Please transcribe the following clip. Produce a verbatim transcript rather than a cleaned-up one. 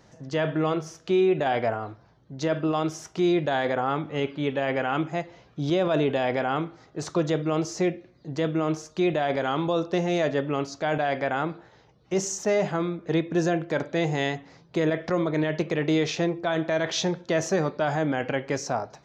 जैबलोंस्की diagram, जैबलोंस्की diagram एक ये diagram है, ये वाली डायग्राम, इसको जैबलोंस्की जैबलोंस्की डायग्राम बोलते हैं या जैबलोंस्का डायग्राम। इससे हम रिप्रेजेंट करते हैं कि इलेक्ट्रोमैग्नेटिक रेडिएशन का इंटरेक्शन कैसे होता है मैटर के साथ।